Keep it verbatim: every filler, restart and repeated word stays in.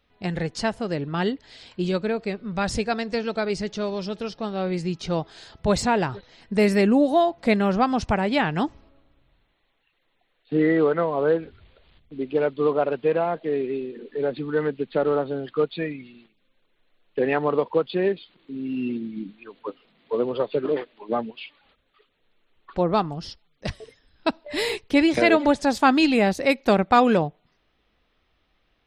en rechazo del mal, y yo creo que básicamente es lo que habéis hecho vosotros cuando habéis dicho, pues ala, desde Lugo que nos vamos para allá, ¿no? Sí, bueno, a ver, vi que era todo carretera, que era simplemente echar horas en el coche y teníamos dos coches y digo, pues podemos hacerlo, pues vamos. Pues vamos. ¿Qué dijeron vuestras familias, Héctor, Paulo?